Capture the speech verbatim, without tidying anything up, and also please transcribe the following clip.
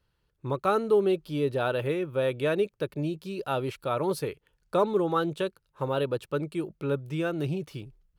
Macondo में किए जा रहे, वैज्ञानिक तकनीकी आविष्कारों से, कम रोमांचक, हमारे बचपन की उपलब्धियां नहीं थीं